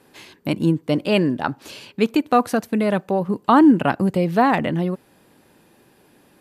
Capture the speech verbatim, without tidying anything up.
Men inte en enda. Viktigt var också att fundera på hur andra ute i världen har gjort.